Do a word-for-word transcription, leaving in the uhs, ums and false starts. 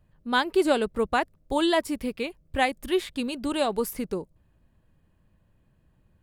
Monkey জলপ্রপাত পোল্লাচি থেকে প্রায় ত্রিশ কিমি দূরে অবস্থিত।